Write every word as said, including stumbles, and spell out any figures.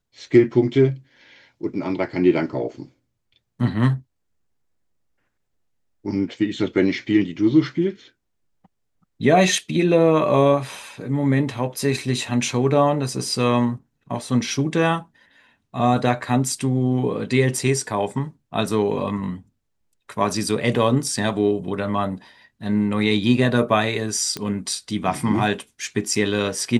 Skillpunkte und ein anderer kann die dann kaufen. Mhm. Und wie ist das bei den Spielen, die du so spielst? Ja, ich spiele äh, im Moment hauptsächlich Hunt Showdown. Das ist ähm, auch so ein Shooter. Äh, da kannst du D L Cs kaufen, also ähm, quasi so Add-ons, ja, wo, wo dann mal ein, ein neuer Jäger dabei ist und die Waffen Mhm. halt spezielle Skins